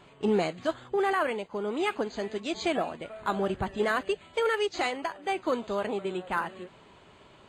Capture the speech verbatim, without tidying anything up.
In mezzo una laurea in economia con centodieci lode, amori patinati e una vicenda dai contorni delicati.